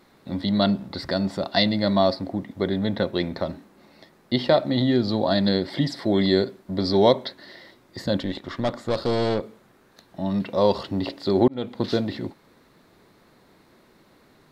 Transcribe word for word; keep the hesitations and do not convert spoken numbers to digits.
und wie man das Ganze einigermaßen gut über den Winter bringen kann. Ich habe mir hier so eine Fließfolie besorgt. Ist natürlich Geschmackssache und auch nicht so hundertprozentig